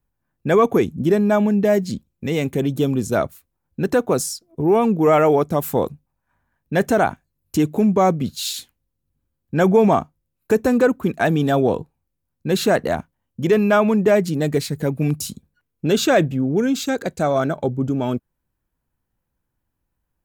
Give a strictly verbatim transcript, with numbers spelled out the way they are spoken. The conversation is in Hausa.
Na bakwai, Gidan Namun Daji na Yankari Game Reserve. Na takwas, Ruwan Gurara Waterfall. Na tara, Tekun Bar Beach. Na goma, Katangar Queen Amina Wall. Na sha ɗaya, Gidan Namun Daji na Gashaka Gumti. Na sha biyu, Wurin Shaƙatawa na Obudu Mountain.